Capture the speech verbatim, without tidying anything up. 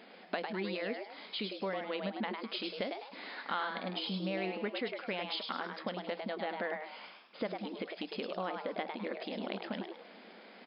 by three years. She was born in Weymouth, Massachusetts, um, and she married Richard Cranch on twenty-fifth of November, seventeen sixty-two. Oh, I said that's the European way, twenty.